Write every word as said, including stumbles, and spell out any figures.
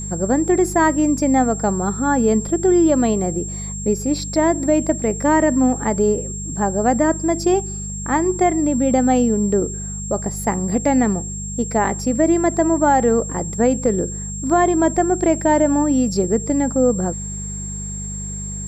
భగవంతుడు సాగించిన ఒక మహాయంత్రతుల్యమైనది. విశిష్టాద్వైత ప్రకారము అదే భగవదాత్మచే అంతర్నిబిడమై ఉండు ఒక సంఘటనము. ఇక చివరి మతము వారు అద్వైతులు. వారి మతము ప్రకారము ఈ జగత్తునకు భగ